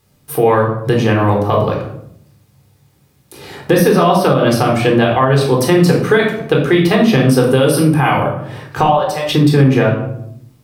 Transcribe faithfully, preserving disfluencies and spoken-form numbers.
for the general public. This is also an assumption that artists will tend to prick the pretensions of those in power, call attention to injustice,